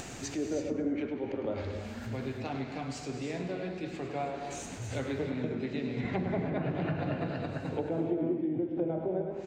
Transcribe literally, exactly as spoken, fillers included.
Vždycky to by už je to poprvé. By the time he comes to the end of it, he forgot everything in the beginning. Okamžik, když dočte nakonec,